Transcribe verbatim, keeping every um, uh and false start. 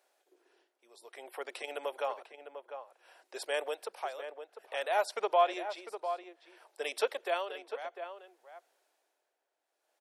He was looking for the kingdom of God. Kingdom of God. This man went to Pilate, went to Pilate and asked for the body of Jesus. The body of Jesus. Then he took it down and, and he took it down and wrapped